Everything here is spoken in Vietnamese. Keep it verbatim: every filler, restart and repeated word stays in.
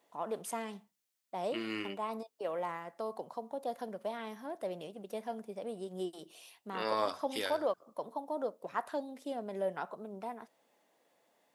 có điểm sai. Đấy, thành Ừm. ra như kiểu là tôi cũng không có chơi thân được với ai hết, tại vì nếu như bị chơi thân thì sẽ bị dị nghị, mà cũng Ờ, không có hiểu. được cũng không có được quá thân khi mà mình lời nói của mình ra nó